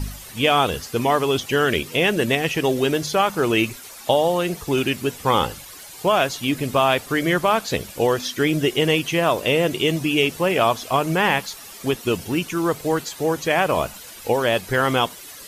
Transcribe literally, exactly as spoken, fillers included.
Giannis, The Marvelous Journey, and the National Women's Soccer League, all included with Prime. Plus, you can buy Premier Boxing or stream the N H L and N B A playoffs on Max with the Bleacher Report Sports add-on, or add Paramount